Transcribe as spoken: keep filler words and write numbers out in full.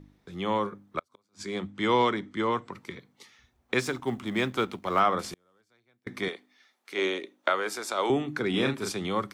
Señor, las cosas siguen peor y peor porque es el cumplimiento de tu palabra, Señor. A veces hay gente que, que a veces aún creyentes, Señor, que